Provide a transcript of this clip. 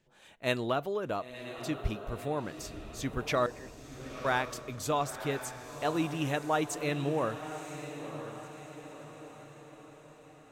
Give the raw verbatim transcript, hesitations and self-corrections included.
and level it up to peak performance. Supercharged racks, exhaust kits, L E D headlights, and more.